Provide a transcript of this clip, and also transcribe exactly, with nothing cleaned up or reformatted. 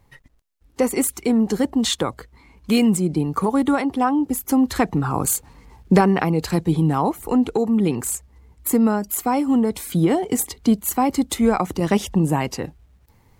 Das ist im dritten Stock. Gehen Sie den Korridor entlang bis zum Treppenhaus. Dann eine Treppe hinauf und oben links. Zimmer zweihundertvier ist die zweite Tür auf der rechten Seite.